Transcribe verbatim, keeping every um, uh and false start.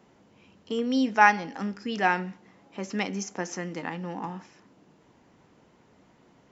Amy Van and Ng Quee Lam has met this person that I know of